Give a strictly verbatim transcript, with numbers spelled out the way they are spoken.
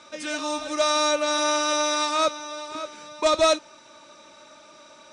غفرانا بابا